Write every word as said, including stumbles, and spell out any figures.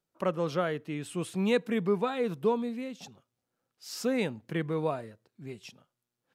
продолжает Иисус, не пребывает в доме вечно. Сын пребывает вечно.